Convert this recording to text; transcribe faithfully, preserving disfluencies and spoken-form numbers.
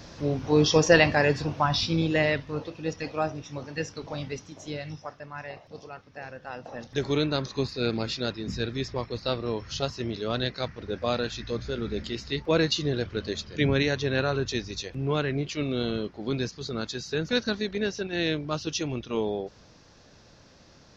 cu șosele în care îți rup mașinile, totul este groaznic și mă gândesc că cu o investiție nu foarte mare totul ar putea arăta altfel. De curând am scos mașina din serviciu, m-a costat vreo șase milioane, capuri de bară și tot felul de chestii. Oare cine le plătește? Primăria Generală ce zice? Nu are niciun cuvânt de spus în acest sens? Cred că ar fi bine să ne asociem într-o